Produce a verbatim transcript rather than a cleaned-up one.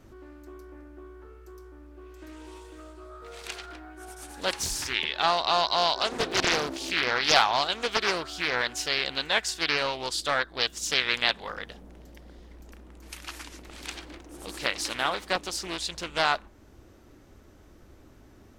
Let's see. I'll, I'll, I'll end the video here. Yeah, I'll end the video here and say in the next video we'll start with saving Edward. Okay, so now we've got the solution to that